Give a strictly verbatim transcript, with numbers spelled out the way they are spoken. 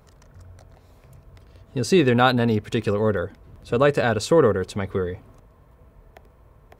You'll see they're not in any particular order, so I'd like to add a sort order to my query.